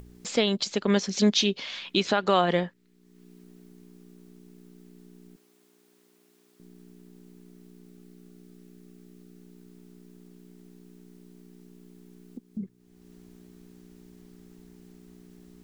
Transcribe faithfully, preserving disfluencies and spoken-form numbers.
Sente, você começou a sentir isso agora.